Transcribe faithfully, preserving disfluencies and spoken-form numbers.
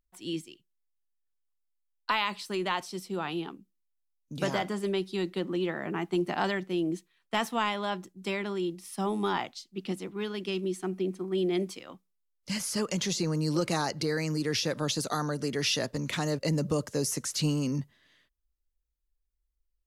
easy. I actually, that's just who I am. Yeah. But that doesn't make you a good leader. And I think the other things, that's why I loved Dare to Lead so much, because it really gave me something to lean into. That's so interesting when you look at daring leadership versus armored leadership, and kind of in the book, those sixteen